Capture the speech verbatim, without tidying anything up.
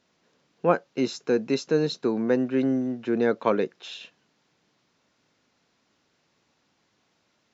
what is the distance to Mandarin Junior College